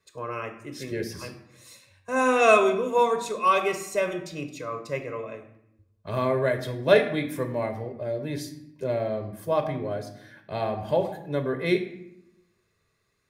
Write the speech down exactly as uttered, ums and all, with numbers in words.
What's going on? It's time. Uh, we move over to August seventeenth, Joe. Take it away. All right. So light week for Marvel, uh, at least um, floppy-wise. Um, Hulk number eight.